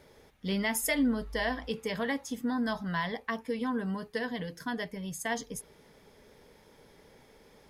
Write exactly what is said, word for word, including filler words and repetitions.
Les nacelles moteurs étaient relativement normales, accueillant le moteur et le train d'atterrissage essentiel.